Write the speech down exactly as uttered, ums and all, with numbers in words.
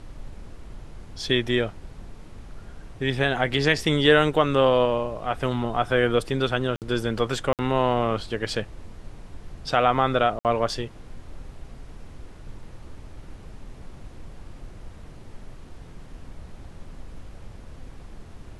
Sí, tío. Dicen, aquí se extinguieron cuando hace un, mo- hace doscientos años. Desde entonces comemos, yo qué sé, salamandra o algo así.